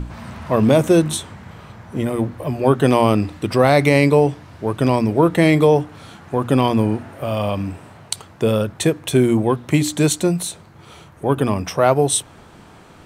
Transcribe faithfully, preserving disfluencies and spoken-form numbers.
our methods. You know, I'm working on the drag angle, working on the work angle, working on the, um, the tip to workpiece distance, working on travels.